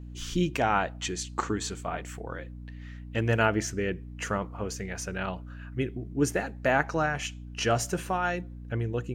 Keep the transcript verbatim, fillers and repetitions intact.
he got just crucified for it. And then obviously they had Trump hosting S N L. I mean, was that backlash justified? I mean, looking